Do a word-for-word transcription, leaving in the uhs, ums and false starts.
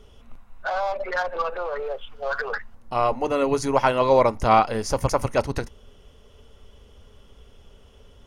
aad iyo aad waa dhawaya waa dhawaya ah mudane wasiir waxa inooga warantaa safar safarka aad ku tagtay